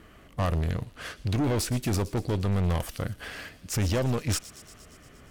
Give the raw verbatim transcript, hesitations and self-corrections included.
армію. Друга в світі за покладами нафти. Це явно із